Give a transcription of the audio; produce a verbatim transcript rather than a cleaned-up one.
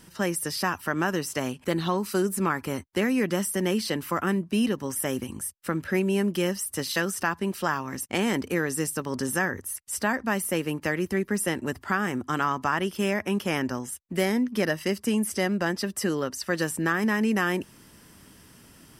place to shop for Mother's Day than Whole Foods Market. They're your destination for unbeatable savings, from premium gifts to show-stopping flowers and irresistible desserts. Start by saving thirty-three percent with Prime on all body care and candles. Then get a fifteen-stem bunch of tulips for just nine ninety-nine.